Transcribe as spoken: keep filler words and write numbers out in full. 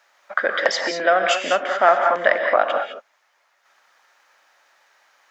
rocket has been launched not far from the equator.